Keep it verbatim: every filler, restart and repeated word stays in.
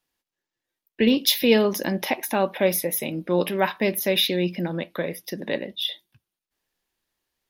Bleach fields and textile processing brought rapid socio-economic growth to the village.